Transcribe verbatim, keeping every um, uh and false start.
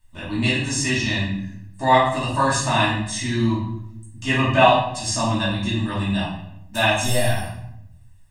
But we made a decision for, for the first time to give a belt to someone that we didn't really know. That's yeah.